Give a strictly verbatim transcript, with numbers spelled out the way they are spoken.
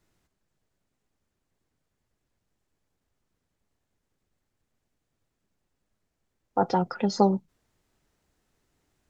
맞아. 그래서